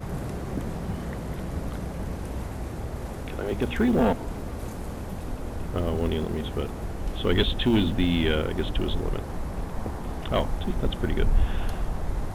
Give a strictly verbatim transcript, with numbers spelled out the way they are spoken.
Can I make a three wall? Uh, won't even let me split. So I guess two is the, uh, I guess two is the limit. Oh, two, that's pretty good.